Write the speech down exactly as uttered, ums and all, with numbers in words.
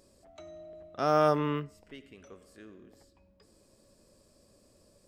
Um. Speaking of zoos.